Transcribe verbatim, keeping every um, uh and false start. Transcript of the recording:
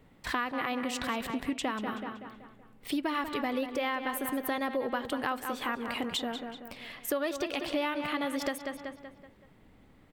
tragen einen gestreiften Pyjama. Fieberhaft überlegt er, was es mit seiner Beobachtung auf sich haben könnte. So richtig erklären kann er sich das